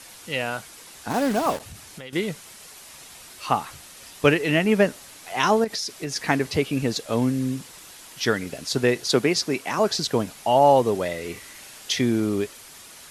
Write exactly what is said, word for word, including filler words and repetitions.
Yeah. I don't know. Maybe. Huh. But in any event, Alex is kind of taking his own journey then. So they, so basically Alex is going all the way to